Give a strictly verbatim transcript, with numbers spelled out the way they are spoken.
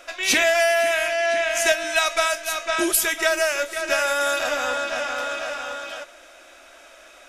که زلبت بوسه گرفتم